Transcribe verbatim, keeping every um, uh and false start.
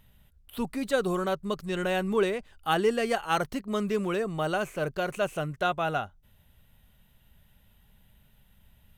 चुकीच्या धोरणात्मक निर्णयांमुळे आलेल्या या आर्थिक मंदीमुळे मला सरकारचा संताप आला.